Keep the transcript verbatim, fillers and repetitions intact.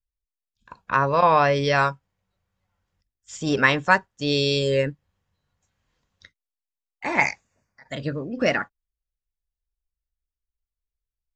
Ha voglia. Sì, ma infatti... Eh, perché comunque era